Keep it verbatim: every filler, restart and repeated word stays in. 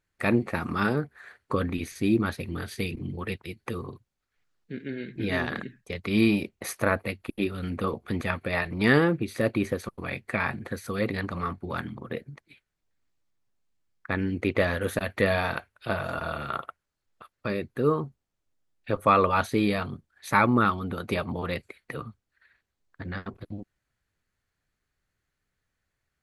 kan sama kondisi masing-masing murid itu. Mm-mm, Ya, mm-mm. jadi strategi untuk pencapaiannya bisa disesuaikan sesuai dengan kemampuan murid. Kan tidak harus ada eh, apa itu evaluasi yang sama untuk tiap murid itu. Karena